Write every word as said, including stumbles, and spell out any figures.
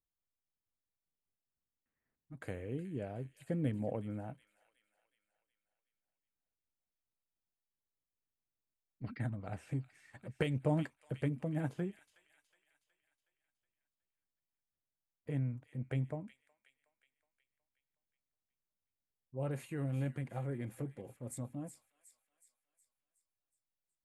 Okay, yeah, you can name more than that. What kind of athlete? A ping pong, a ping pong athlete in in ping pong? What if you're an Olympic athlete in football? That's not nice.